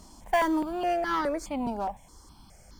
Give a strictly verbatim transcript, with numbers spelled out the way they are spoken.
แฟนมึงก็งี่เง่าไม่ชินอีกเหรอ